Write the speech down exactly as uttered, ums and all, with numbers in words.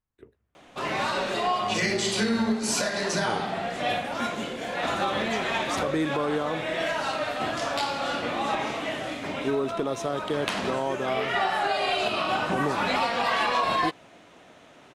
Cage two, seconds out. Stabil början. Joel spelar säkert. Bra där.